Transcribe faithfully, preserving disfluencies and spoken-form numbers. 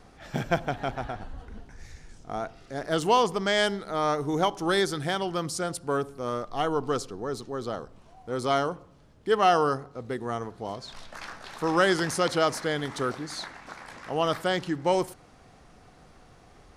uh, as well as the man uh, who helped raise and handle them since birth, uh, Ira Brister. Where's, where's Ira? There's Ira. Give Ira a big round of applause for raising such outstanding turkeys. I want to thank you both